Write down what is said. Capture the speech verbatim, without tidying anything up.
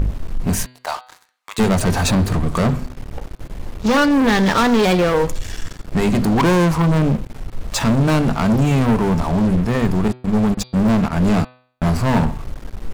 했습니다. 문제 가사를 다시 한번 들어볼까요? 장난 아니에요. 네, 이게 노래에서는 장난 아니에요로 나오는데 노래 제목은 장난 아니야 라서